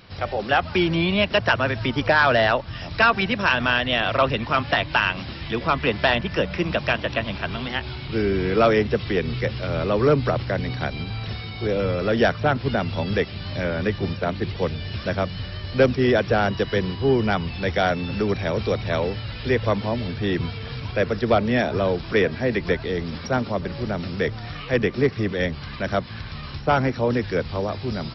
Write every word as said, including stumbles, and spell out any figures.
ครับผมแล้วปีนี้เนี่ยก็จัดมาเป็นปีที่เก้าแล้วเก้าปีที่ผ่านมาเนี่ยเราเห็นความแตกต่างหรือความเปลี่ยนแปลงที่เกิดขึ้นกับการจัดการแข่งขันบ้างไหมฮะคือเราเองจะเปลี่ยนเอ่อเราเริ่มปรับการแข่งขันเอ่อเราอยากสร้างผู้นำของเด็กเอ่อในกลุ่มสามสิบคนนะครับเดิมทีอาจารย์จะเป็นผู้นำในการดูแถวตรวจแถวเรียกความพร้อมของทีมแต่ปัจจุบันเนี่ยเราเปลี่ยนให้เด็กๆเองสร้างความเป็นผู้นำของเด็กให้เด็กเรียกทีมเองนะครับสร้างให้เขาเนี่ยเกิดภาวะผู้นำ